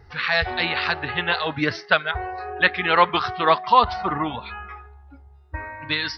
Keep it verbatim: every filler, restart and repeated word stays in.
في حياة أي حد هنا أو بيستمع، لكن يا رب اختراقات في الروح باسم